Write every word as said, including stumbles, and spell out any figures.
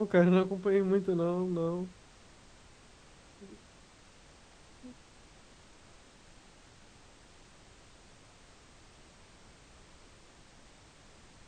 Não, cara, não acompanhei muito, não, não.